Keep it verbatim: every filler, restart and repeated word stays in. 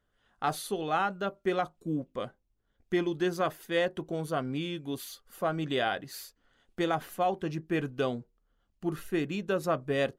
assolada pela culpa, pelo desafeto com os amigos, familiares, pela falta de perdão, por feridas abertas,